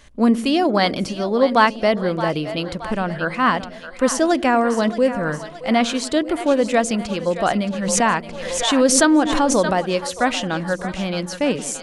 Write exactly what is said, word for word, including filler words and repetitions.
When Thea went into the little black bedroom that evening to put on her hat, Priscilla Gower went with her, and as she stood before the dressing table buttoning her sack, she was somewhat puzzled by the expression on her companion's face.